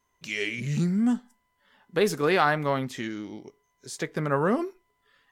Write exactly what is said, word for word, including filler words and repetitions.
Game? Basically, I'm going to stick them in a room,